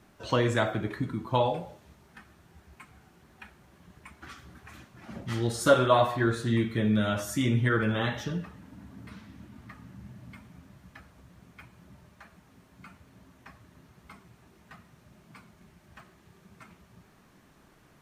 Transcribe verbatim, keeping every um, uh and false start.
plays after the cuckoo call. We'll set it off here so you can uh, see and hear it in action.